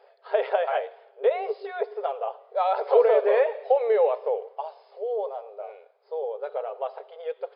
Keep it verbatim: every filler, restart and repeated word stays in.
はいはいはい、練習室なんだ。あ、それで本名はそう。あ、そうなんだ、うん、そうだからまあ先に言っとく